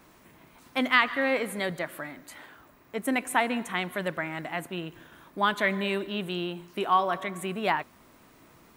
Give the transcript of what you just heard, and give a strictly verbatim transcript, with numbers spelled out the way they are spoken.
And Acura is no different. It's an exciting time for the brand as we launch our new E V, the all-electric Z D X.